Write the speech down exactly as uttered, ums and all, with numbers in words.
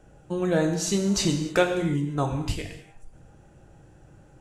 农人辛勤耕耘农田。